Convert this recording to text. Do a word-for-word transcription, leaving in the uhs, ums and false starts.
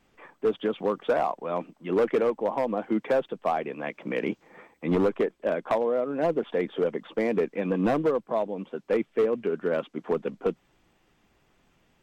this just works out. Well, you look at Oklahoma, who testified in that committee, and you look at uh, Colorado and other states who have expanded, and the number of problems that they failed to address before they put